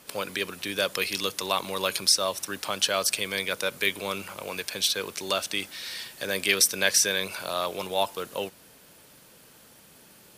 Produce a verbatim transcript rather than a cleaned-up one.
point to be able to do that, but he looked a lot more like himself. Three punch outs, came in, got that big one uh, when they pinched hit with the lefty, and then gave us the next inning, uh, one walk, but over.